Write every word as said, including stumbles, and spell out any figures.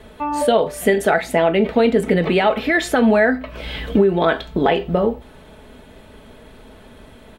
So since our sounding point is going to be out here somewhere, we want light bow,